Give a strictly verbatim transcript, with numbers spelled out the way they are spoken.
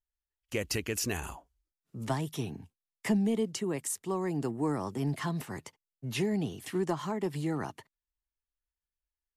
Get tickets now. Viking, committed to exploring the world in comfort. Journey through the heart of Europe.